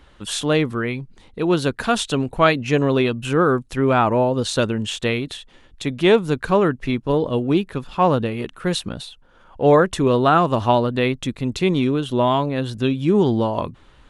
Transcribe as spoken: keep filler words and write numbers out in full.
of slavery, it was a custom quite generally observed throughout all the southern states to give the colored people a week of holiday at Christmas, or to allow the holiday to continue as long as the Yule log